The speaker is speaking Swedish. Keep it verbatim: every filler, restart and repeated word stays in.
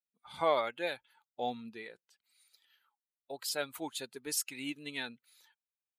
hörde om det. Och sen fortsätter beskrivningen